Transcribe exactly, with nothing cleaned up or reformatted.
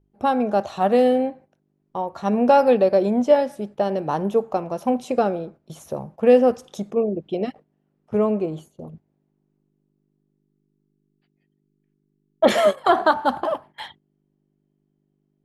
도파민과 다른 어, 감각을 내가 인지할 수 있다는 만족감과 성취감이 있어. 그래서 기쁨을 느끼는 그런 게 있어.